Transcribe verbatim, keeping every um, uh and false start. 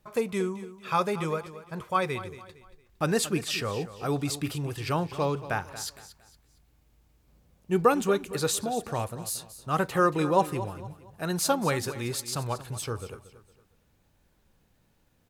what they do, how they do it, and why they do it. On this week's show, I will be speaking with Jean-Claude Basque. New Brunswick is a small province, not a terribly wealthy one, and in some ways at least somewhat conservative.